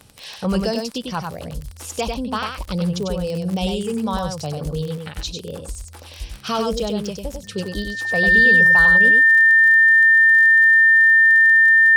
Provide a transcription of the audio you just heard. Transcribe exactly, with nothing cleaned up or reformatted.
And we're going to be covering stepping back and enjoying the amazing milestone that weaning actually is, how the journey differs between each baby and the family,